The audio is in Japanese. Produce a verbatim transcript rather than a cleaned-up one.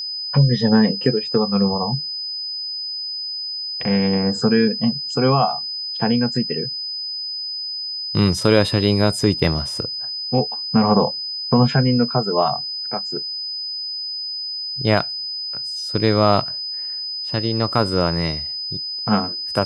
船じゃないけど人が乗るもの。えー、それ、え、それは、車輪がついてる？うん、それは車輪がついてます。お、なるほど。その車輪の数はふたつ。いや、それは、車輪の数はね、いうん。二